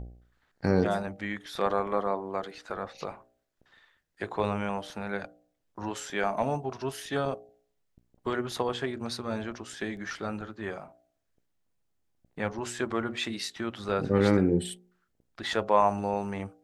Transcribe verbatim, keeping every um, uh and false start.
Evet. Yani büyük zararlar aldılar iki tarafta. Ekonomi olsun, hele Rusya. Ama bu Rusya böyle bir savaşa girmesi bence Rusya'yı güçlendirdi ya. Ya Rusya böyle bir şey istiyordu zaten, Öyle mi işte diyorsun? dışa bağımlı olmayayım,